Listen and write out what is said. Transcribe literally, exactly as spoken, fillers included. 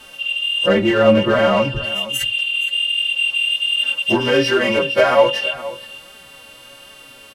right here on the ground. We're measuring about